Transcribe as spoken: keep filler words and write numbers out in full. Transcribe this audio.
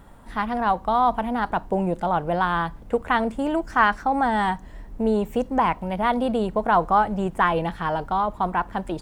ค่ะทางเราก็พัฒนาปรับปรุงอยู่ตลอดเวลาทุกครั้งที่ลูกค้าเข้ามามีฟีดแบ็กในด้านที่ดีพวกเราก็ดีใจนะคะแล้วก็พร้อมรับคำติ